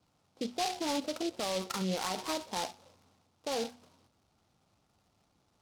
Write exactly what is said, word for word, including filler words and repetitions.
To set parental controls on your iPod Touch, first,